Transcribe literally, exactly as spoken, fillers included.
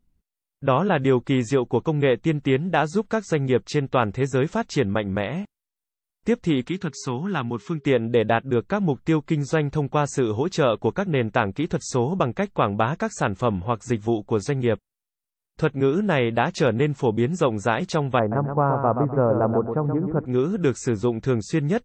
Đó là điều kỳ diệu của công nghệ tiên tiến đã giúp các doanh nghiệp trên toàn thế giới phát triển mạnh mẽ. Tiếp thị kỹ thuật số là một phương tiện để đạt được các mục tiêu kinh doanh thông qua sự hỗ trợ của các nền tảng kỹ thuật số bằng cách quảng bá các sản phẩm hoặc dịch vụ của doanh nghiệp. Thuật ngữ này đã trở nên phổ biến rộng rãi trong vài năm qua và bây giờ là một trong những thuật ngữ được sử dụng thường xuyên nhất,